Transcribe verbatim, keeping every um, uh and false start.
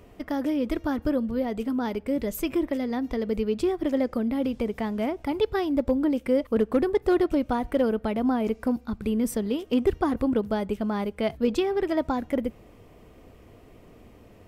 அதுக்காக எதிர்பார்ப்பு ரொம்பவே அதிகமா இருக்கு. ரசிகர்கள் எல்லாம் தளபதி விஜய் அவர்களை கொண்டாடிட்டு இருக்காங்க. கண்டிப்பா இந்த பொங்கலுக்கு ஒரு குடும்பத்தோடு போய் பார்க்கிற ஒரு படமா இருக்கும் அப்படின்னு சொல்லி எதிர்பார்ப்பும் ரொம்ப அதிகமா இருக்கு. விஜய் அவர்களை பார்க்கறதுக்கு